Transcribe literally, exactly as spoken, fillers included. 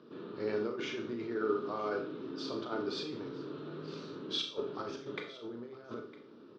and those should be here uh, sometime this evening. So I think uh, we may have it